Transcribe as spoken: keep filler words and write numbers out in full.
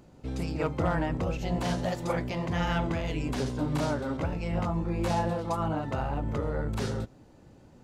till you're burning, pushing out, that's working, I'm ready for some murder. I get hungry, I just wanna buy a burger.